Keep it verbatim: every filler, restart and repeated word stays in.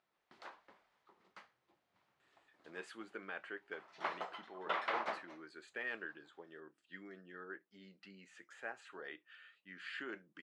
And this was the metric that many people were held to as a standard, is when you're viewing your E D success rate, you should be